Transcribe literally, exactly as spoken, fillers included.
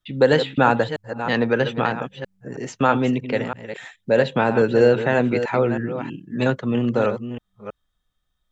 بلاش مع ده، يعني بلاش مع ده. اسمع مني الكلام، بلاش مع ده. ده فعلا بيتحول مية وتمانين درجة.